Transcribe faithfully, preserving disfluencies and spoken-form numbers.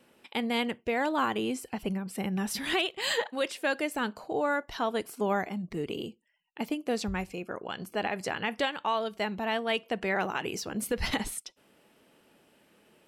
And then Barelades, I think I'm saying that's right, which focus on core, pelvic floor, and booty. I think those are my favorite ones that I've done. I've done all of them, but I like the Barelades ones the best.